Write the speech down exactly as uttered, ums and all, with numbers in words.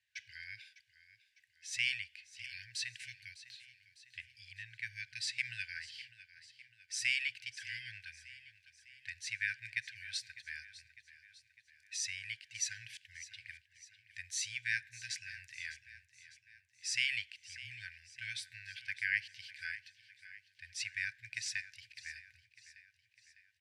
Selig, die arm sind vor Gott, denn ihnen gehört das Himmelreich. Selig die Trauernden, denn sie werden getröstet werden. Selig die Sanftmütigen, denn sie werden das Land erben. Selig die hungern und dürsten nach der Gerechtigkeit, denn sie werden gesättigt werden.